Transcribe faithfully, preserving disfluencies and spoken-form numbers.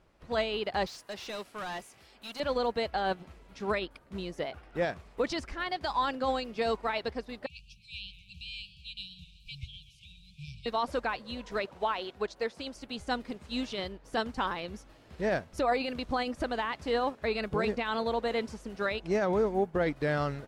played a, a show for us, you did a little bit of Drake music. Yeah. Which is kind of the ongoing joke, right? Because we've got Drake, the big, you know, hip-hop star. We've also got you, Drake White, which there seems to be some confusion sometimes. Yeah. So are you going to be playing some of that too? Are you going to break we, down a little bit into some Drake? Yeah, we'll, we'll break down